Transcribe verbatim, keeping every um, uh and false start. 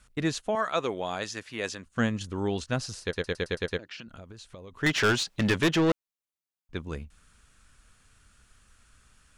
It is far otherwise if he has infringed the rules necessary for the protection of his fellow creatures individually.